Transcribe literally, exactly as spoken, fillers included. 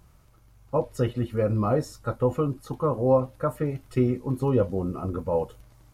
Hauptsächlich werden Mais, Kartoffeln, Zuckerrohr, Kaffee, Tee und Sojabohnen angebaut.